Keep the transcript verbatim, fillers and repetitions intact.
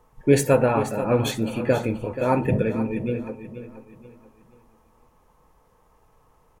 Questa data ha un significato importante per il movimento.